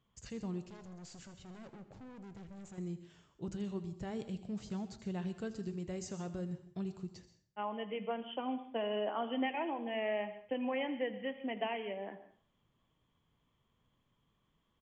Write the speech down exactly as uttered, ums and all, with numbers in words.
Dans le cadre de ce championnat au cours des dernières années. Audrey Robitaille est confiante que la récolte de médailles sera bonne. On l'écoute. On a des bonnes chances. En général, on a une moyenne de dix médailles